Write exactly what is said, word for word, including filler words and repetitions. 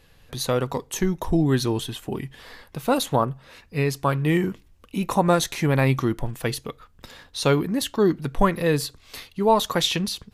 episode, I've got two cool resources for you. The first one is my new e-commerce Q and A group on Facebook. So in this group, the point is you ask questions